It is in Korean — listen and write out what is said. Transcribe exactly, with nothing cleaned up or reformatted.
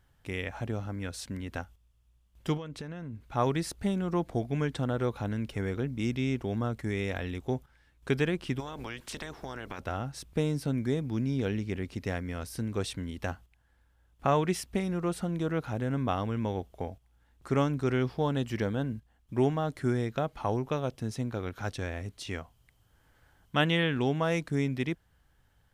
있게 하려 함이었습니다. 두 번째는 바울이 스페인으로 복음을 전하러 가는 계획을 미리 로마 교회에 알리고 그들의 기도와 물질의 후원을 받아 스페인 선교의 문이 열리기를 기대하며 쓴 것입니다. 바울이 스페인으로 선교를 가려는 마음을 먹었고 그런 그를 후원해 주려면 로마 교회가 바울과 같은 생각을 가져야 했지요. 만일 로마의 교인들이